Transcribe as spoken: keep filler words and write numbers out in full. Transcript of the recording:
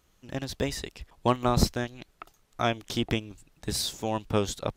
and it's basic. One last thing, I'm keeping this forum post up